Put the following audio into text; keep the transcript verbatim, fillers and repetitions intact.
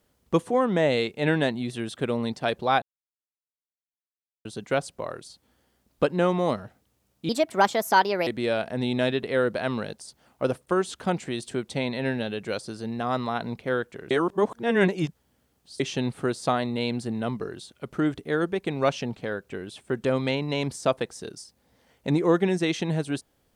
Before May, Internet users could only type Latin address bars, but no more. Egypt, Russia, Saudi Arabia, and the United Arab Emirates are the first countries to obtain Internet addresses in non-Latin characters. For assigned names and numbers, approved Arabic and Russian characters for domain name suffixes, and the organization has received